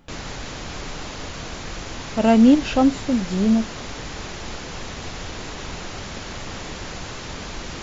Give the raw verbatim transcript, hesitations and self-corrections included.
Рамиль Шамсутдинов.